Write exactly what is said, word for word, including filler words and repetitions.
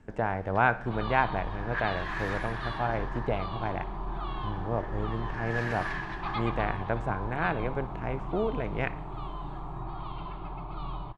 เข้าใจแต่ว่าคือมันยากแหละฉันเข้าใจแต่เธอก็ต้องค่อยๆชี้แจงเข้าไปแหละว่าแบบเออเมืองไทยมันแบบมีแต่อาหารตามสั่งนะอะไรเงี้ยเป็นไทยฟู้ดอะไรเงี้ย